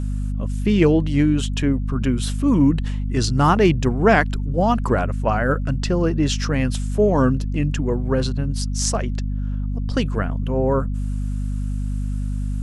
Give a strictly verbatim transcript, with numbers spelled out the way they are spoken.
A field used to produce food is not a direct want gratifier until it is transformed into a residence site, a playground, or